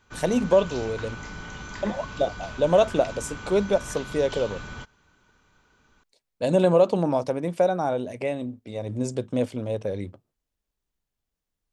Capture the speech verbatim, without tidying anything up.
الخليج برضو الإمارات. لا الامارات لا، بس الكويت بيحصل فيها كده برضو. لان الامارات هم معتمدين فعلا على الاجانب يعني بنسبة مية في المية تقريبا.